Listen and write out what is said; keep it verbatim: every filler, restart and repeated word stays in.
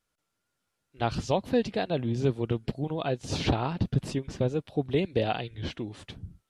Nach sorgfältiger Analyse wurde Bruno als Schad- beziehungsweise Problembär eingestuft.